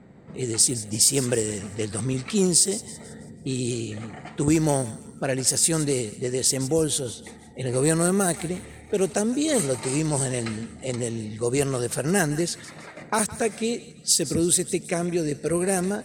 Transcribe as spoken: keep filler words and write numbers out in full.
es decir, diciembre de, del dos mil quince, y tuvimos paralización de, de desembolsos en el gobierno de Macri, pero también lo tuvimos en el, en el gobierno de Fernández, hasta que se produce este cambio de programa